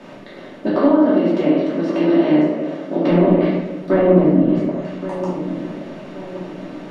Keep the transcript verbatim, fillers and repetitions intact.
The cause of his death was given as organic brain disease.